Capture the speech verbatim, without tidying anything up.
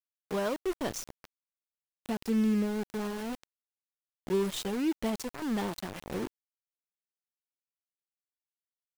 Well, Professor, Captain Nemo replied, we'll show you better than that, I hope.